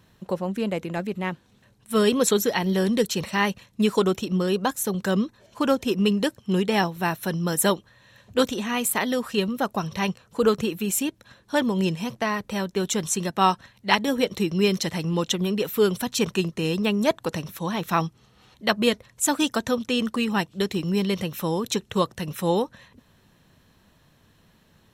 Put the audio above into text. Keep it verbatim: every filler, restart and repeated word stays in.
của phóng viên Đài Tiếng nói Việt Nam. Với một số dự án lớn được triển khai như khu đô thị mới Bắc Sông Cấm, khu đô thị Minh Đức, Núi Đèo và phần mở rộng, đô thị hai xã Lưu Khiếm và Quảng Thanh, khu đô thị V-Ship, hơn một nghìn hectare theo tiêu chuẩn Singapore đã đưa huyện Thủy Nguyên trở thành một trong những địa phương phát triển kinh tế nhanh nhất của thành phố Hải Phòng. Đặc biệt, sau khi có thông tin quy hoạch đưa Thủy Nguyên lên thành phố trực thuộc thành phố,